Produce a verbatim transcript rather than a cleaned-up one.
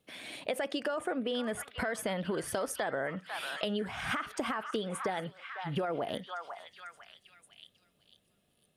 It's like you go from being this person who is so stubborn and you have to have things done your way.